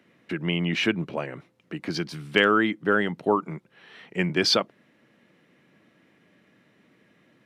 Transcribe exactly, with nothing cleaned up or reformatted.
should mean you shouldn't play him, because it's very, very important in this up